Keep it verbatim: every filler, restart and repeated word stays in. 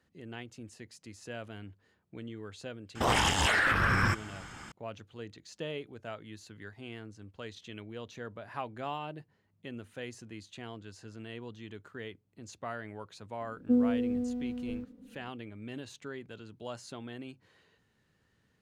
in nineteen sixty-seven when you were seventeen years old, in a quadriplegic state without use of your hands and placed you in a wheelchair, but how God, in the face of these challenges, has enabled you to create inspiring works of art and writing and speaking, founding a ministry that has blessed so many.